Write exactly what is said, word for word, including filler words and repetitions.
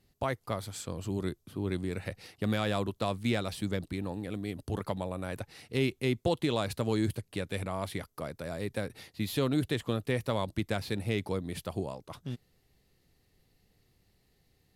paikkaansa, se on suuri, suuri virhe. Ja me ajaudutaan vielä syvempiin ongelmiin purkamalla näitä. Ei, ei potilaista voi yhtäkkiä tehdä asiakkaita. Ja ei tä, siis se on yhteiskunnan tehtävä pitää sen heikoimmista huolta. Mm.